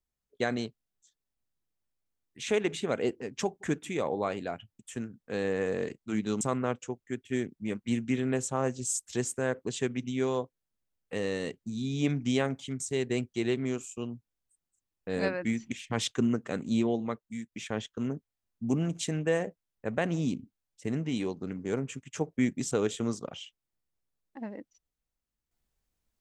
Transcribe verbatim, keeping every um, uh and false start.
Yani şöyle bir şey var. E, çok kötü ya olaylar. Bütün e, duyduğum insanlar çok kötü. Ya birbirine sadece stresle yaklaşabiliyor. E, iyiyim diyen kimseye denk gelemiyorsun. E, Evet. büyük bir şaşkınlık. Yani iyi olmak büyük bir şaşkınlık. Bunun içinde ya ben iyiyim. Senin de iyi olduğunu biliyorum. Çünkü çok büyük bir savaşımız var. Evet.